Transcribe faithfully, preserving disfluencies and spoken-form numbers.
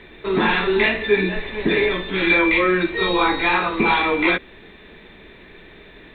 A lot of lessons, stay up in that word, so I got a lot of weapons.